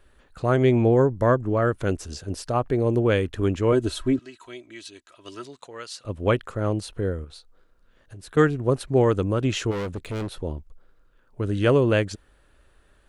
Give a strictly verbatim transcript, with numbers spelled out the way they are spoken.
climbing more barbed wire fences and stopping on the way to enjoy the sweetly quaint music of a little chorus of white-crowned sparrows, and skirted once more the muddy shore of the cane swamp, where the yellow legs